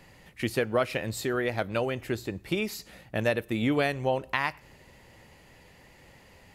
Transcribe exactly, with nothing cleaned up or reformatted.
She said Russia and Syria have no interest in peace and that if the U N won't act,